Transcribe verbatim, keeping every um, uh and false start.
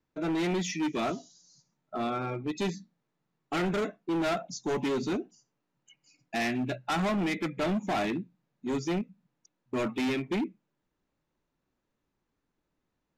The name is Shreepal, uh, which is under in the Scott user, and I have make a dump file using .dmp.